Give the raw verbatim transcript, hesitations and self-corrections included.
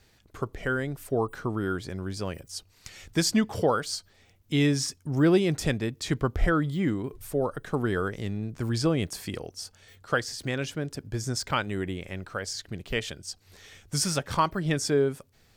Preparing for Careers in Resilience. This new course is really intended to prepare you for a career in the resilience fields: crisis management, business continuity, and crisis communications. This is a comprehensive